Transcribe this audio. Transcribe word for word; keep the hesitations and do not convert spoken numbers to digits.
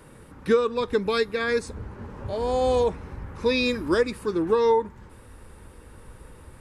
Good looking bike, guys. All clean, ready for the road.